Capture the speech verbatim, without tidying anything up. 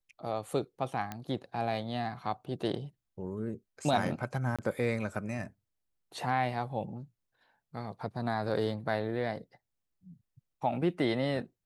เอ่อฝึกภาษาอังกฤษอะไรเงี้ยครับพี่ติโอ้ยเหมือนสายพัฒนาตัวเองเหรอครับเนี่ยใช่ครับผมก็พัฒนาตัวเองไปเรื่อยๆของพี่ตินี่